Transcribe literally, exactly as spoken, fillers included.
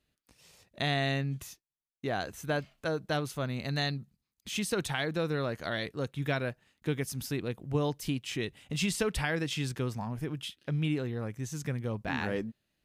And yeah, so that, that that was funny. And then she's so tired though. They're like, all right, look, you gotta go get some sleep. Like, we'll teach it. And she's so tired that she just goes along with it, which immediately you're like, this is gonna go bad. Right.